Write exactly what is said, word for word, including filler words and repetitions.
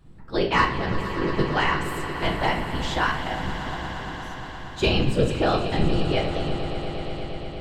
at him through the glass, and then he shot him. James was killed immediately.